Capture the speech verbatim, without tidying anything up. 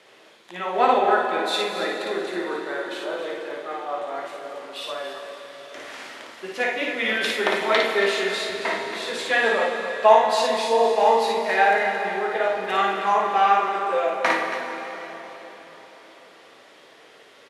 You know, one will work, but it seems like two or three work better, so I think that not a lot of action on the slider. The technique we use for these white fish is it's just kind of a bouncing, slow bouncing pattern. You work it up and down, pound the bottom with the